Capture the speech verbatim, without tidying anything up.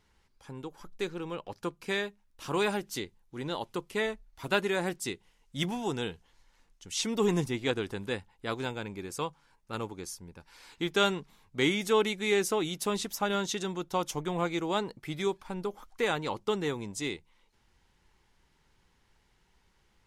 판독 확대 흐름을 어떻게 다뤄야 할지, 우리는 어떻게 받아들여야 할지, 이 부분을 좀 심도 있는 얘기가 될 텐데 야구장 가는 길에서 나눠보겠습니다. 일단 메이저리그에서 이천십사 년 시즌부터 적용하기로 한 비디오 판독 확대안이 어떤 내용인지